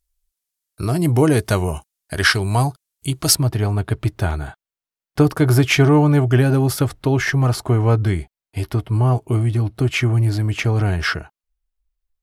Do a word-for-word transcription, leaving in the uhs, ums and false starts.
Но не более того, решил Мал и посмотрел на капитана. Тот, как зачарованный, вглядывался в толщу морской воды, и тут Мал увидел то, чего не замечал раньше.